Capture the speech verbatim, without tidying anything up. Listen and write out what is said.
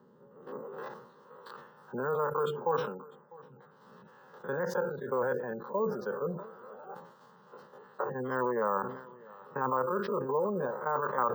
And there's our first portion. The next step is to go ahead and close the zipper. And there we are. Now, by virtue of rolling that fabric out